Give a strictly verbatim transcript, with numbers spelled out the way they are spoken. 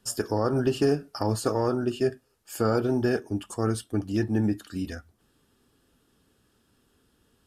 ordentliche, außerordentliche, fördernde und korrespondierende Mitglieder.